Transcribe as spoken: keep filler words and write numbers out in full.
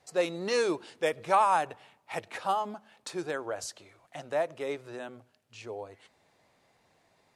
They knew that God had come to their rescue, and that gave them joy.